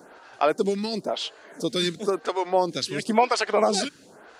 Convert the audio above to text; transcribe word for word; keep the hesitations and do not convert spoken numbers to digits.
Ale to był montaż. To, to, nie, to, to był montaż. Jaki montaż, jak to na żywo?